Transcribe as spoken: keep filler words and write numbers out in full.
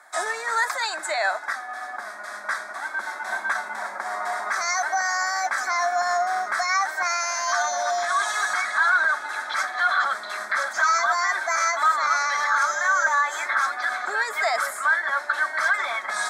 Who are you listening to? Who is this?